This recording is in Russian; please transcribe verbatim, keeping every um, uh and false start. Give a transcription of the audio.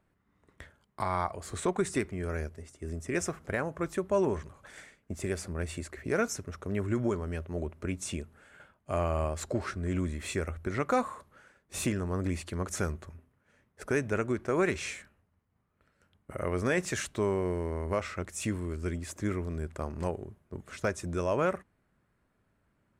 А с высокой степенью вероятности из интересов прямо противоположных интересам Российской Федерации, потому что ко мне в любой момент могут прийти э, скучные люди в серых пиджаках с сильным английским акцентом и сказать: дорогой товарищ, вы знаете, что ваши активы, зарегистрированные там, ну, в штате Делавэр,